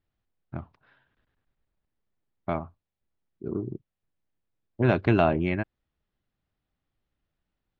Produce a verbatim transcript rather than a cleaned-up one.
Ờ, ờ, kiểu, đấy là cái lời nghe nó